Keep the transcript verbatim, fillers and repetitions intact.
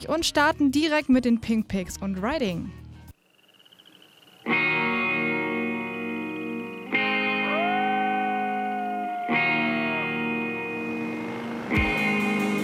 und starten direkt mit den Pink Picks und Riding.